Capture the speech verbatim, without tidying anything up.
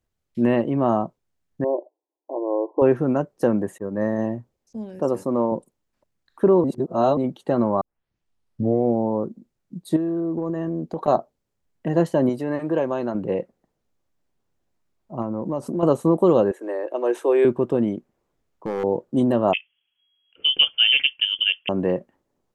ね、今、ね、あの、そういう風になっちゃうんですよね。ただそうなんですよ。その、苦労にに来たのは、もうじゅうごねんとか、下手したらにじゅうねんぐらい前なんで。あの、ま、そまだその頃はですね、あまりそういうことに、こう、みんながなんで